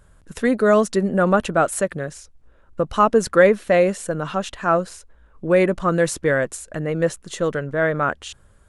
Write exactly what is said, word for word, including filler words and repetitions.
The three girls didn't know much about sickness, but Papa's grave face and the hushed house weighed upon their spirits, and they missed the children very much.